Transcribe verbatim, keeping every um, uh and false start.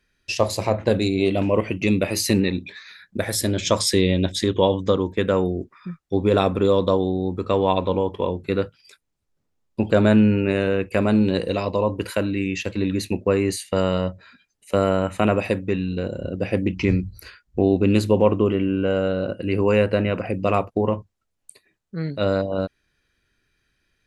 الشخص حتى بي لما اروح الجيم بحس ان ال... بحس ان الشخص نفسيته افضل وكده و... وبيلعب رياضة وبيقوي عضلاته او كده. وكمان آه، كمان العضلات بتخلي شكل الجسم كويس. ف... ف... فانا بحب ال... بحب الجيم. وبالنسبة برضو لل... لهواية تانية بحب ألعب كورة. مم.